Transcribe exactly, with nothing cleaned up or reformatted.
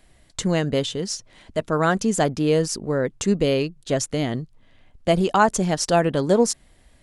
too ambitious, that Ferrante's ideas were too big just then, that he ought to have started a little